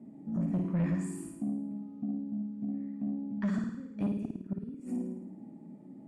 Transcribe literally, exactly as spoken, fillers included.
of the grass.